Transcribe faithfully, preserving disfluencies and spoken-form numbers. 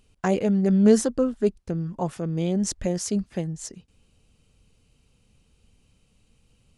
I am the miserable victim of a man's passing fancy.